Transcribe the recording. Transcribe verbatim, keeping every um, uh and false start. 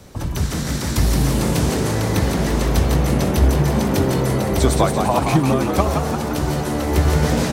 Just like parking my car.